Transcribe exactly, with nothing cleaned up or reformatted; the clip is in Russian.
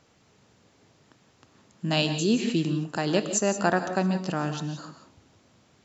найди фильм коллекция короткометражных